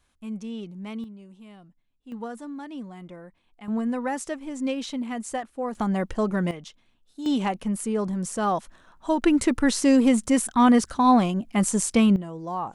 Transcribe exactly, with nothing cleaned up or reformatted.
Indeed, many knew him. He was a moneylender, and when the rest of his nation had set forth on their pilgrimage, he had concealed himself, hoping to pursue his dishonest calling and sustain no loss.